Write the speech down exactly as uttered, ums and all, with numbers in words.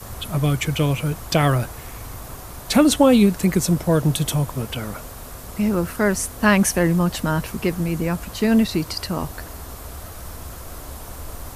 about your daughter, Dara. Tell us why you think it's important to talk about Dara. Okay, well, first, thanks very much, Matt, for giving me the opportunity to talk.